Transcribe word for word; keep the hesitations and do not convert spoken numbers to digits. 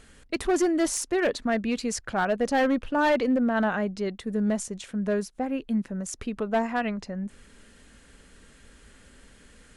It was in this spirit, my beauteous Clara, that I replied in the manner I did to the message from those very infamous people, the Harringtons.